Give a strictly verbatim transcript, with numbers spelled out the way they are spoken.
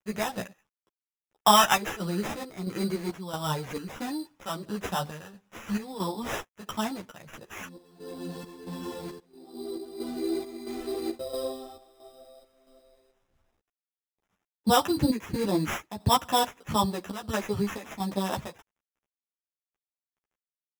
together. Our isolation and individualization from each other fuels the climate crisis. Welcome to Experience, a podcast from the Collaborative Research Center of